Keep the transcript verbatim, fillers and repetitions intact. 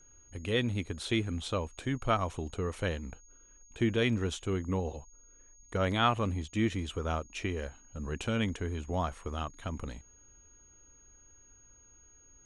Again he could see himself too powerful to offend, too dangerous to ignore, going out on his duties without cheer, and returning to his wife without company.